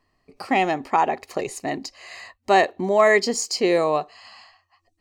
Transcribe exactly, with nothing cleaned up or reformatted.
cram and product placement, but more just to